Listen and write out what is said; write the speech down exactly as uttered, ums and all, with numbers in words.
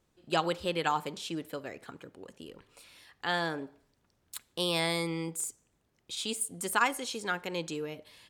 y'all would hit it off and she would feel very comfortable with you. Um, and she decides that she's not going to do it.